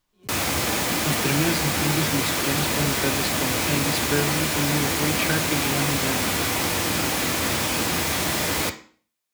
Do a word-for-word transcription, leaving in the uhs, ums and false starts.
Los primeros intentos musicales fueron tales con Elvis Presley, Little Richard y Joan Jett.